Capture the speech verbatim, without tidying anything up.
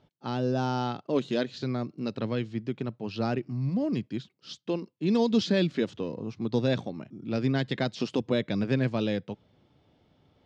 Αλλά όχι, άρχισε να, να τραβάει βίντεο και να ποζάρει μόνη της. Στον... Είναι όντως selfie αυτό, με το δέχομαι. Δηλαδή να και κάτι σωστό που έκανε. Δεν έβαλε το